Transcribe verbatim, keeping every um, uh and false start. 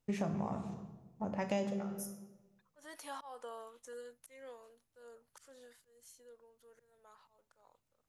是什么？啊，大概这样子。我觉得挺好的，我觉得金融的数据分析的工作真的蛮好找的。